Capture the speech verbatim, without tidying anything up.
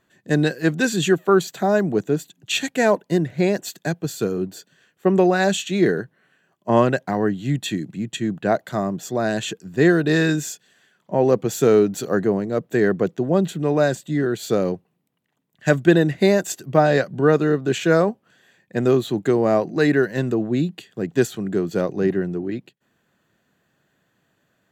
And if this is your first time with us, check out enhanced episodes from the last year on our YouTube, youtube.com slash there it is. All episodes are going up there, but the ones from the last year or so have been enhanced by a brother of the show, and those will go out later in the week, like this one goes out later in the week.